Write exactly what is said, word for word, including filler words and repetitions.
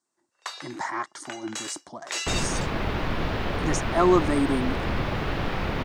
impactful in this play. This elevating